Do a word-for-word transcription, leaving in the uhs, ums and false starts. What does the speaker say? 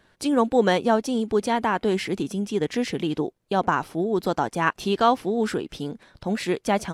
金融部门要进一步加大对实体经济的支持力度，要把服务做到家，提高服务水平，同时加强